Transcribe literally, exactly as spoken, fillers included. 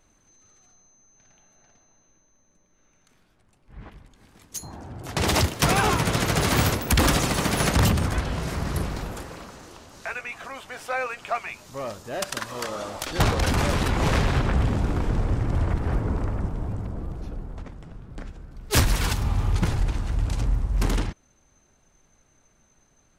Enemy cruise missile incoming. Bro, that's some whole uh, shit.